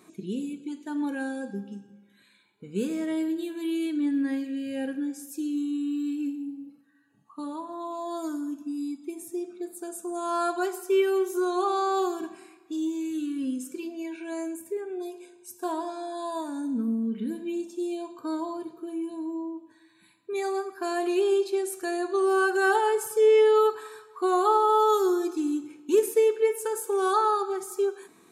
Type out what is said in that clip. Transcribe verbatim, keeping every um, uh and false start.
трепетом радуги, верой в невременной верности. Ходит и сыплется слабостью взор, и искренне женственной стану любить ее горькую, меланхолической благостью. Ходит и сыплется слабостью,